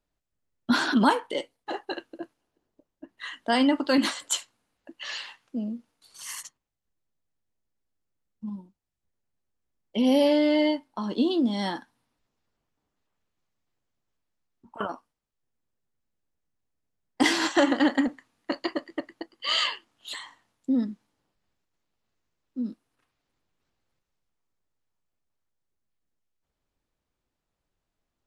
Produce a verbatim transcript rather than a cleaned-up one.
前って、大変なことになっちゃう。うん。うん。ええー、あ、いいね。だから。うん。うん。